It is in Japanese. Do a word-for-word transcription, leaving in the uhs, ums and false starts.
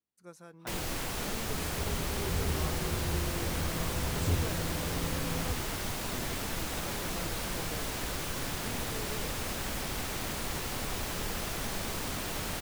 塚さんに、